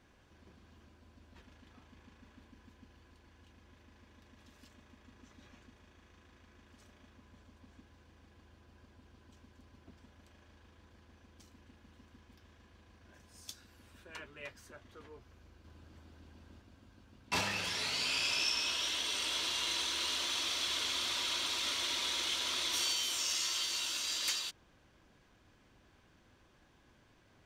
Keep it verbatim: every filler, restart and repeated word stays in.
Fairly acceptable.